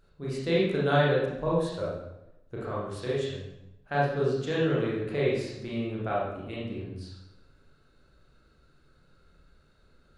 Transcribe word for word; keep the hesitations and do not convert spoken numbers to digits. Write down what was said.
We stayed the night at the posta. The conversation, as was generally the case, being about the Indians.